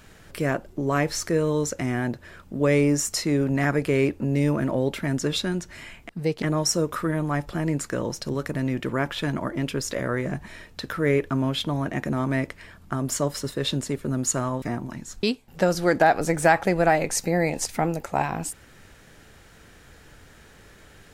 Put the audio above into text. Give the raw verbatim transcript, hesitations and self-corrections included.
Get life skills and ways to navigate new and old transitions, Vicki. And also career and life planning skills to look at a new direction or interest area to create emotional and economic um, self-sufficiency for themselves and families. Those were, that was exactly what I experienced from the class.